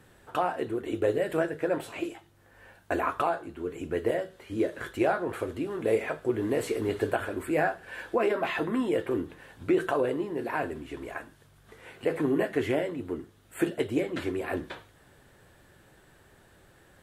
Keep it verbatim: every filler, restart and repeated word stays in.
العقائد والعبادات، وهذا كلام صحيح. العقائد والعبادات هي اختيار فردي لا يحق للناس أن يتدخلوا فيها، وهي محمية بقوانين العالم جميعا. لكن هناك جانب في الأديان جميعا